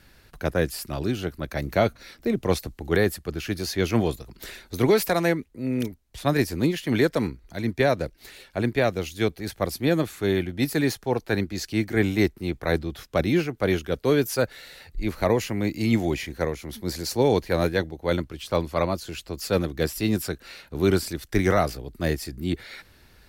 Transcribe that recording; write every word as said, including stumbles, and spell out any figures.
покатайтесь на лыжах, на коньках, да или просто погуляйте, подышите свежим воздухом. С другой стороны, смотрите, нынешним летом Олимпиада. Олимпиада ждет и спортсменов, и любителей спорта. Олимпийские игры летние пройдут в Париже. Париж готовится и в хорошем, и не в очень хорошем смысле слова. Вот я на днях буквально прочитал информацию, что цены в гостиницах выросли в три раза вот на эти дни